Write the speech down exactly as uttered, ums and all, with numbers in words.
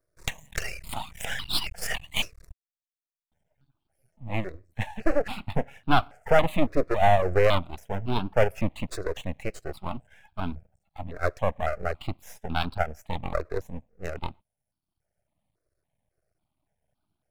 two, three, four, five, six, seven, eight. Maybe. Now, quite a few people are aware of this one, and quite a few teachers actually teach this one. Um, I mean, I taught my, my kids the nine times table like this, and you know,